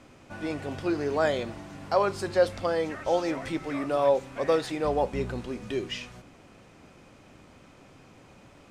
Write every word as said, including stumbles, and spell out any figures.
being completely lame, I would suggest playing only with people you know, or those you know won't be a complete douche.